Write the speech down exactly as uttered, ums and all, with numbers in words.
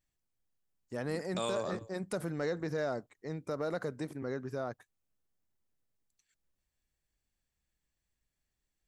يعني انت اه انت في المجال بتاعك، انت بقالك قد ايه في المجال بتاعك؟